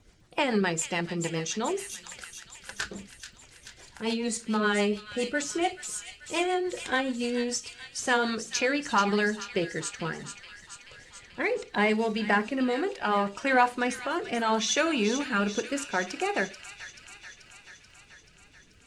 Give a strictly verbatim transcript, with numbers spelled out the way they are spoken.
and my Stampin' Dimensionals. I used my paper snips, and I used some Cherry Cobbler Baker's Twine. All right, I will be back in a moment. I'll clear off my spot and I'll show you how to put this card together.